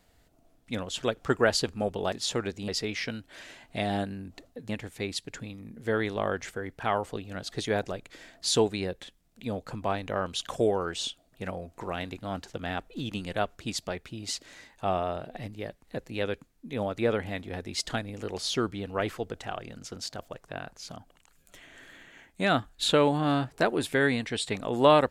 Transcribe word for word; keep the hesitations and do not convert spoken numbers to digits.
you know, sort of like progressive mobilization, sort of the organization and the interface between very large, very powerful units, because you had like Soviet, you know, combined arms corps, you know, grinding onto the map, eating it up piece by piece, uh, and yet at the other, you know, on the other hand, you had these tiny little Serbian rifle battalions and stuff like that. So, yeah, so uh, that was very interesting. A lot of